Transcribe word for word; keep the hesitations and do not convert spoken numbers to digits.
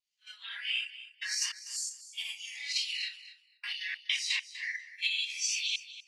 The learning process and energy are your sector.